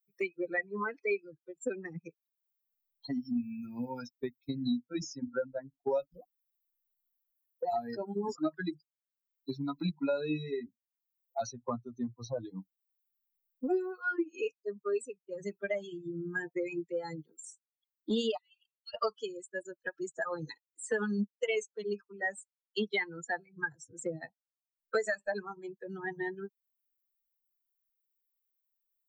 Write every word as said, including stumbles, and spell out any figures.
Te digo el animal, te digo el personaje. Ay, no, es pequeñito y siempre anda en cuatro. A ver, ¿Cómo? es una película, es una película de ¿hace cuánto tiempo salió? Uy, esto puede ser que hace por ahí más de veinte años. Y, ok, esta es otra pista buena. Son tres películas y ya no salen más. O sea, pues hasta el momento no han anunciado.